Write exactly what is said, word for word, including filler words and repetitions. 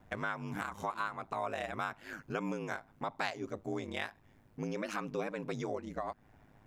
มากมึงหาข้ออ้างมาตอแหลมากแล้วมึงอ่ะมาแปะอยู่กับกูอย่างเงี้ยมึงยังไม่ทำตัวให้เป็นประโยชน์อีกเหรอ